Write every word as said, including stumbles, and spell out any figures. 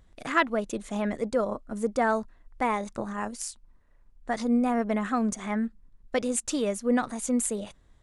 It had waited for him at the door of the dull, bare little house, but had never been a home to him. But his tears would not let him see it.